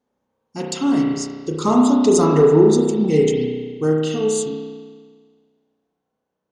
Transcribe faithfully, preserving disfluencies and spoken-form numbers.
At times, the conflict is under rules of engagement where Kelsu